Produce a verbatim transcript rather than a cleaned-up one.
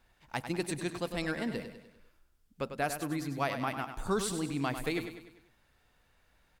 I think it's a good cliffhanger ending, but that's the reason why it might not personally be my favorite.